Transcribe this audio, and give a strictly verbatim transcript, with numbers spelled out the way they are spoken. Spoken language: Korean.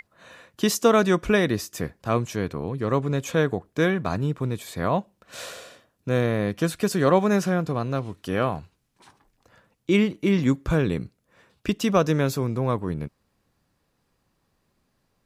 키스 더 라디오 플레이리스트, 다음 주에도 여러분의 최애곡들 많이 보내주세요. 네, 계속해서 여러분의 사연 더 만나볼게요. 일일육팔 님, 피티 받으면서 운동하고 있는